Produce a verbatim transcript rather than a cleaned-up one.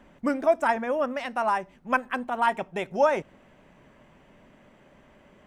มึงเข้าใจไหมว่ามันไม่อันตรายมันอันตรายกับเด็กเว้ย